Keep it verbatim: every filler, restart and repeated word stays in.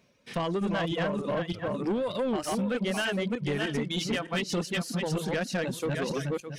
Sağladın ha yalnız. Bu aslında genelde genelde bir iş yapmaya çalışması konusu gerçekten çok çok